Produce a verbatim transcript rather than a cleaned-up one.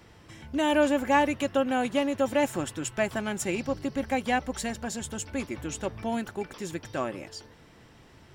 Νεαρό ζευγάρι και το νεογέννητο βρέφος τους πέθαναν σε ύποπτη πυρκαγιά που ξέσπασε στο σπίτι τους στο Point Cook της Βικτόριας.